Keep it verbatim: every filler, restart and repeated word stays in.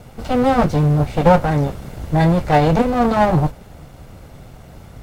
明神の広場に何か入れ物を持って